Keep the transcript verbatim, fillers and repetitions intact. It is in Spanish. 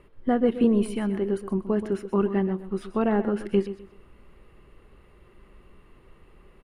La definición de los compuestos organofosforados es